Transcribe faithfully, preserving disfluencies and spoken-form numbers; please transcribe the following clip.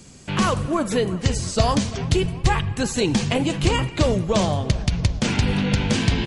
Outwards in this song, keep practicing and you can't go wrong.